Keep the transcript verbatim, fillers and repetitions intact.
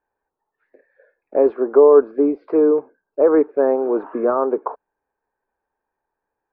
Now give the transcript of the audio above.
As regards these two, everything was beyond a